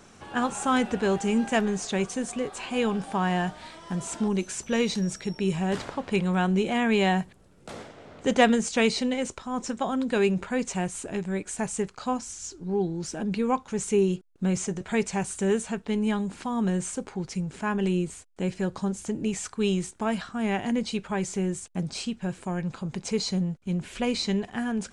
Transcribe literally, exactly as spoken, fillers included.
Outside the building, demonstrators lit hay on fire and small explosions could be heard popping around the area. The demonstration is part of ongoing protests over excessive costs, rules and bureaucracy. Most of the protesters have been young farmers supporting families. They feel constantly squeezed by higher energy prices and cheaper foreign competition, inflation and